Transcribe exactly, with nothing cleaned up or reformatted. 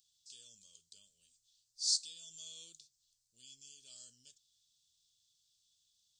Scale mode, don't we? Scale mode, we need our mix.